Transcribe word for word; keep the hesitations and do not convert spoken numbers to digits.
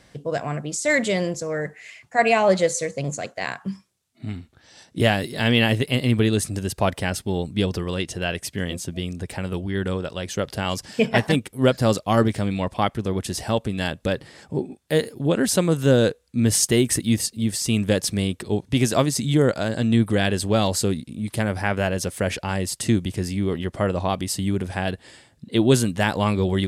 people that want to be surgeons or cardiologists or things like that. Hmm. Yeah. I mean, I th- anybody listening to this podcast will be able to relate to that experience of being the kind of the weirdo that likes reptiles. Yeah. I think reptiles are becoming more popular, which is helping that. But what are some of the mistakes that you've, you've seen vets make? Because obviously you're a, a new grad as well. So you kind of have that as a fresh eyes too, because you are, you're part of the hobby. So you would have had, it wasn't that long ago where you